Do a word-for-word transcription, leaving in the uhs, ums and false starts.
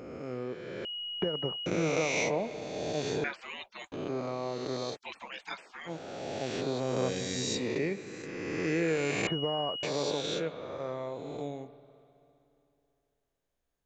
euh, perdre plus d'argent. Et euh, tu vas tu vas sortir euh,